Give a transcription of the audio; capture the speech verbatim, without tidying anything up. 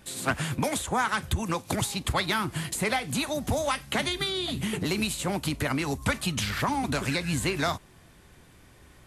Bonsoir à tous nos concitoyens, c'est la Diroupo Academy, l'émission qui permet aux petites gens de réaliser leur